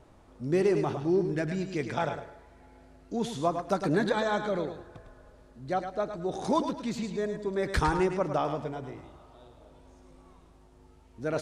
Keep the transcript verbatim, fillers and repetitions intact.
मेरे महबूब नबी के घर उस वक्त तक न जाया करो जब तक वो खुद किसी दिन तुम्हें खाने पर दावत ना दे। जरा